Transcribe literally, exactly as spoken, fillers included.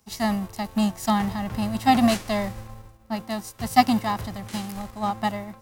teach them techniques on how to paint. We try to make their, like the, the second draft of their painting look a lot better.